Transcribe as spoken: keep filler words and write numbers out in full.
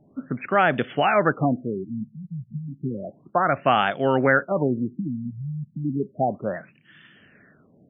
Subscribe to Flyover Country on Spotify or wherever you see your favorite podcast.